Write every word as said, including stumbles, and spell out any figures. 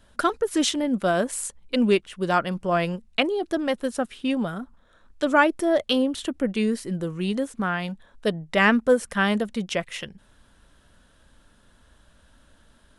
Composition in verse, in which, without employing any of the methods of humor, the writer aims to produce in the reader's mind the dampest kind of dejection.